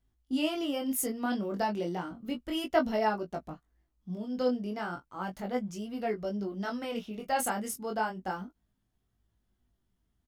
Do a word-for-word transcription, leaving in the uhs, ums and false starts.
"Alien" cinema ನೋಡ್ದಾಗ್ಲೆಲ್ಲ ವಿಪ್ರೀತ ಭಯ ಆಗುತ್ತಪ. ಮುಂದೊಂದ್ ದಿನ ಆ ಥರದ್ ಜೀವಿಗಳ್ ಬಂದು ನಮ್ಮೇಲ್ ಹಿಡಿತ ಸಾಧಿಸ್ಬೋದ ಅಂತ.